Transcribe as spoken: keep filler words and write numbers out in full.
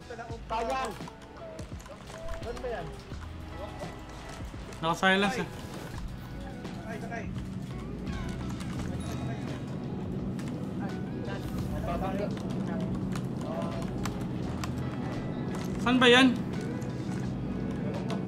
Sayang. Saan ba yan? Naka-silence eh. Sakay, sakay. Saan ba yan?